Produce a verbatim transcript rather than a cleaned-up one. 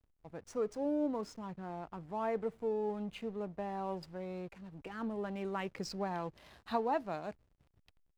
of it. So it's almost like a, a vibraphone, tubular bells, very kind of gamelan-y like as well. However,